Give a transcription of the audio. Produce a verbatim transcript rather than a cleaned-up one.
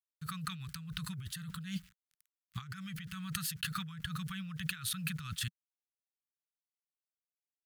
ଶିକ୍ଷକଙ୍କ ମତାମତକୁ ବିଚାରକୁ ନେଇ ଆଗାମୀ ପିତାମାତା ଶିକ୍ଷକ ବୈଠକ ପାଇଁ ମୁଁ ଟିକେ ଆଶଙ୍କିତ ଅଛି।